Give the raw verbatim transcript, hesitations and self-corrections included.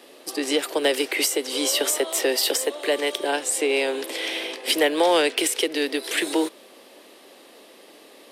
De dire qu'on a vécu cette vie sur cette, sur cette planète-là, c'est euh, finalement, euh, qu'est-ce qu'il y a de, de plus beau ?